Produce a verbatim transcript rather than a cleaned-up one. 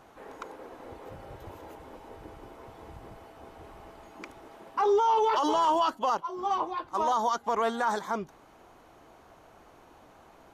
الله أكبر الله أكبر الله أكبر الله أكبر ولله الحمد.